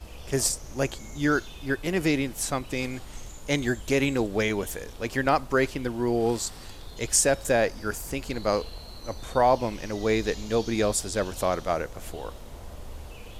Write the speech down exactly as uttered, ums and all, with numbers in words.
Because, like, you're you're innovating something and you're getting away with it. Like, you're not breaking the rules, except that you're thinking about a problem in a way that nobody else has ever thought about it before.